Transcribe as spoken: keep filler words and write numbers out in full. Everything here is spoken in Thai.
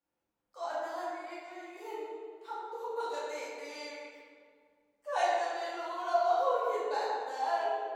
ก่อนหน้านี้ก็ยังทำตัวปกติดีใครจะไม่รู้แล้วว่าเขาคิดแบบนั้น